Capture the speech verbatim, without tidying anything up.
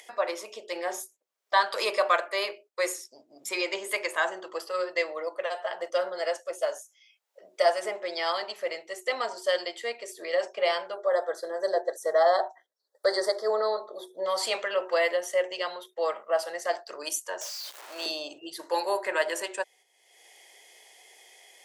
Me parece que tengas tanto, y que aparte, pues, si bien dijiste que estabas en tu puesto de burócrata, de todas maneras, pues, has, te has desempeñado en diferentes temas. O sea, el hecho de que estuvieras creando para personas de la tercera edad, pues yo sé que uno no siempre lo puede hacer, digamos, por razones altruistas, ni, ni supongo que lo hayas hecho